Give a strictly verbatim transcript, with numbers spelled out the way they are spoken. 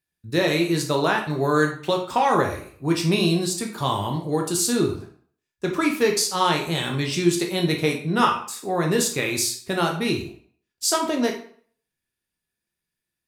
De is the Latin word placare, which means to calm or to soothe. The prefix im is used to indicate not, or in this case, cannot be. Something that